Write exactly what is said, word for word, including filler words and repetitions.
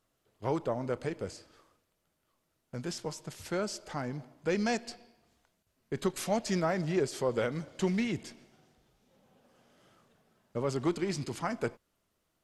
wrote down their papers. And this was the first time they met. It took forty-nine years for them to meet. There was a good reason to find that.